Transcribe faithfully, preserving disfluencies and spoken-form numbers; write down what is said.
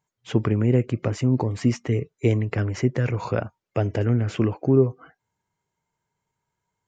Su primera equipación consiste en camiseta roja, pantalón azul oscuro